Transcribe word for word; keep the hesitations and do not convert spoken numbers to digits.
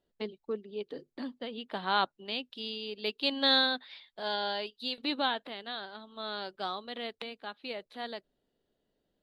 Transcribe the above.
बिल्कुल, ये तो सही कहा आपने कि लेकिन अ, अ, ये भी बात है ना, हम गांव में रहते हैं, काफी अच्छा लगता